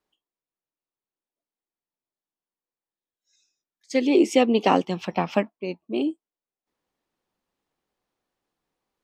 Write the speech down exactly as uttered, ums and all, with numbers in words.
चलिए इसे अब निकालते हैं फटाफट प्लेट में।